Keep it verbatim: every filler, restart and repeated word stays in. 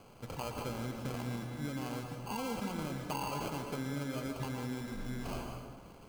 because uh, you know, I was talking about something, you know,